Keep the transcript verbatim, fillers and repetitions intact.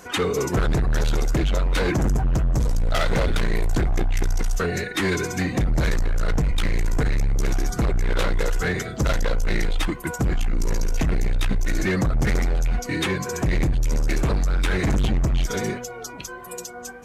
So running rest up, bitch, I made it. I got lean, took a trip to France, Italy, and name it. I be getting vain with it, know that I got fans. I got fans, quick to put you in the trance. Keep it in my pants, keep it in the hands, keep it on my legs, she be saying.